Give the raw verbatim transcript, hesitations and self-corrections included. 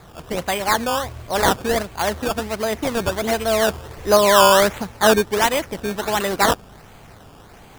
Se está llegando. Hola, Fer. A ver si lo hacemos lo de siempre. Te pones los, los auriculares, que estoy un poco mal educado.